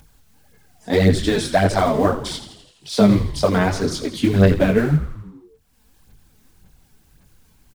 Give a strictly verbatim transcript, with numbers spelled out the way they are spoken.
And it's just, that's how it works. Some some assets accumulate better.